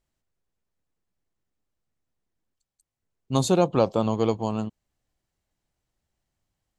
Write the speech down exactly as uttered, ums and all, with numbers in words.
No será plátano que lo ponen.